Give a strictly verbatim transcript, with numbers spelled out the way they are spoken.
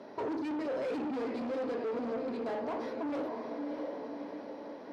उसी में एक बिल्डिंग में